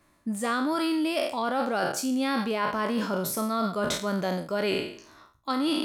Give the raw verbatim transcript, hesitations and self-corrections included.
जामोरिनले अरब र चिनियाँ व्यापारीहरूसँग गठबन्धन गरे अनि